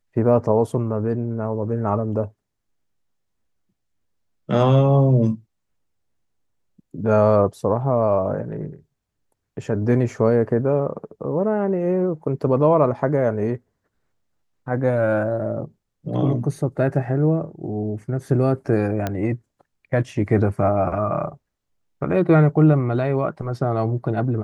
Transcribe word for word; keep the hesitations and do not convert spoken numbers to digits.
في بقى تواصل ما بيننا وما بين العالم ده. اه. ده بصراحة يعني شدني شوية كده. وانا يعني ايه كنت بدور على حاجة يعني ايه حاجة تكون اه. القصة بتاعتها حلوة وفي نفس الوقت يعني ايه كاتشي كده ف فلقيته يعني كل ما الاقي وقت مثلا او ممكن قبل ما